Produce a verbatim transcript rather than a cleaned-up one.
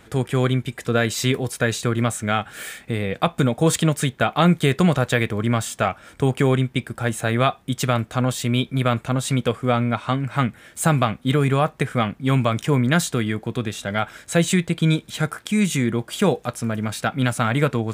東京オリンピックと題しお伝えしておりますが、えー、アップの公式のツイッターアンケートも立ち上げておりました。東京オリンピック開催はいちばん楽しみ、にばん楽しみと不安が半々、さんばんいろいろあって不安、よんばん興味なしということでしたが、最終的にひゃくきゅうじゅうろくひょう集まりました。皆さんありがとうございます。